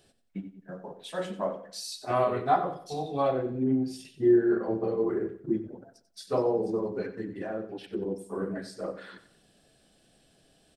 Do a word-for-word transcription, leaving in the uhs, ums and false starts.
the airport construction projects. Uh, not a whole lot of news here, although if we stall a little bit, maybe add a little for next stuff.